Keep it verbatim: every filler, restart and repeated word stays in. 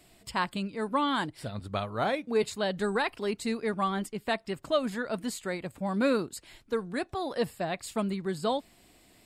attacking Iran. Sounds about right. Which led directly to Iran's effective closure of the Strait of Hormuz. The ripple effects from the result